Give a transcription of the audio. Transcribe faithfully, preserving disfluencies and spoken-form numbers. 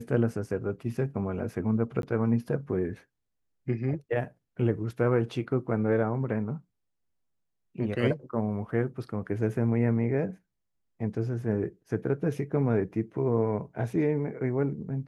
Está la sacerdotisa como la segunda protagonista, pues Ujú, ya le gustaba el chico cuando era hombre, ¿no? Y ahora ok. como mujer, pues como que se hacen muy amigas. Entonces se, se trata así como de tipo, así me- igual